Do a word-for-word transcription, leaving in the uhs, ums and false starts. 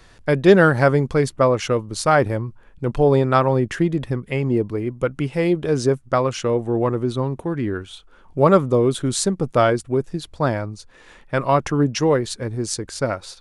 At dinner, having placed Balashov beside him, Napoleon not only treated him amiably, but behaved as if Balashov were one of his own courtiers, one of those who sympathized with his plans and ought to rejoice at his success.